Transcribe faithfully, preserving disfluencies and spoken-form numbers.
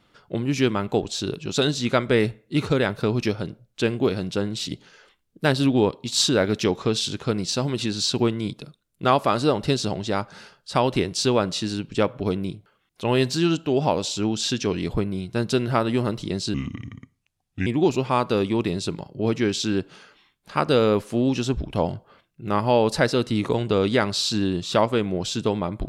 我们就觉得蛮够吃的，就生食级干贝一颗两颗会觉得很珍贵很珍惜，但是如果一次来个九颗十颗，你吃后面其实是会腻的。然后反而是这种天使红虾超甜，吃完其实比较不会腻。总而言之就是多好的食物吃久了也会腻，但真的它的用餐体验是、嗯、你如果说它的优点是什么，我会觉得是它的服务就是普通，然后菜色提供的样式消费模式都蛮普